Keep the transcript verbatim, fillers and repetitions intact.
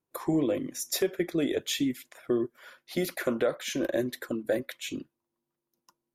cooling is typically achieved through heat conduction and convection.